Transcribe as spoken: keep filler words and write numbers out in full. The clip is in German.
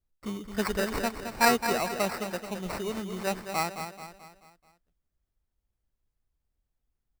Die Präsidentschaft teilt die Auffassung der Kommission in dieser Frage.